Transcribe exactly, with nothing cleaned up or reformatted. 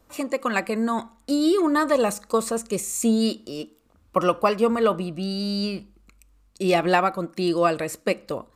gente con la que no. Y una de las cosas que sí, y por lo cual yo me lo viví y hablaba contigo al respecto,